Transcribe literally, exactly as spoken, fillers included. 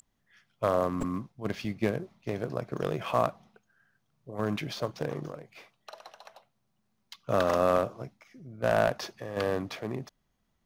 Um, what if you get gave it like a really hot orange or something like uh, like that, and turn the